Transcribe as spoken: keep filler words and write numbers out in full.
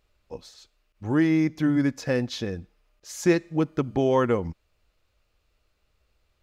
Breathe through the tension. Sit with the boredom.